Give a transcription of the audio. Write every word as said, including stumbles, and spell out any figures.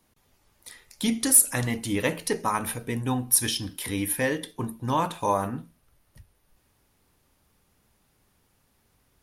Gibt es eine direkte Bahnverbindung zwischen Krefeld und Nordhorn?